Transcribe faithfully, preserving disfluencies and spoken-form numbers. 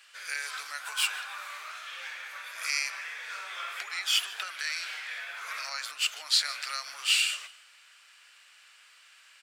é, do Mercosul. E por isso também nós nos concentramos